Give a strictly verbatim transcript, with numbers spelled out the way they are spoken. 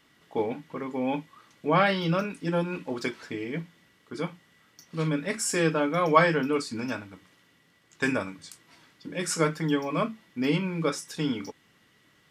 고, 그리고 y는 이런 오브젝트예요. 그죠? 그러면 x에다가 y를 넣을 수 있느냐는 겁니다. 된다는 거죠. 지금 x 같은 경우는 name과 string이고